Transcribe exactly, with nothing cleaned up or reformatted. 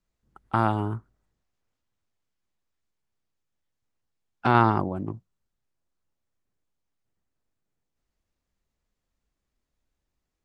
Ah, ah, bueno.